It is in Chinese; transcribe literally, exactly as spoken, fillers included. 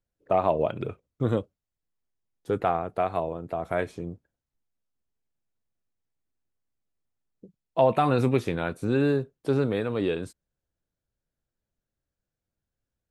打好玩的，就打打好玩，打开心。哦，当然是不行啊，只是就是没那么严。